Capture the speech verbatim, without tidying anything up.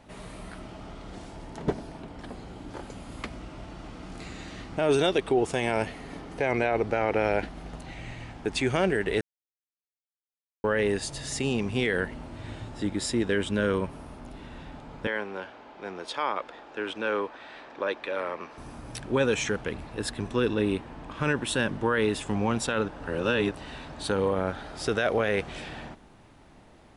That was another cool thing I found out about uh, the two hundred. It's a raised seam here, so you can see there's no there in the in the top. There's no like um, weather stripping. It's completely one hundred percent brazed from one side of the lathe. So uh, so that way